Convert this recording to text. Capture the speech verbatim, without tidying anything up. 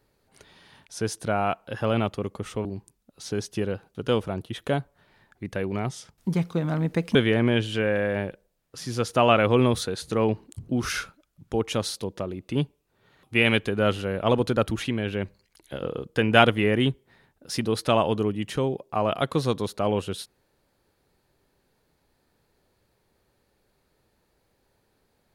Sestra Helena Torkošovú, sestier svätého Františka. Vítaj u nás. Ďakujem veľmi pekne. Vieme, že si sa stala rehoľnou sestrou už počas totality. Vieme teda, že, alebo teda tušíme, že ten dar viery si dostala od rodičov, ale ako sa to stalo, že...